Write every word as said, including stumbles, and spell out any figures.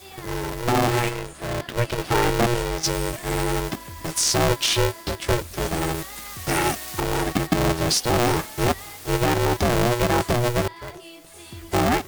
for twenty-five minutes. It's so cheap to drink for them that a lot of people just, oh yeah, yep, you gotta go through, we'll get out there, we'll get out there. Alright,